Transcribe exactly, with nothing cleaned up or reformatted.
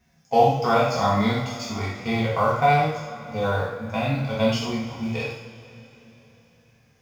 Old threads are moved to a paid archive. They are then eventually deleted.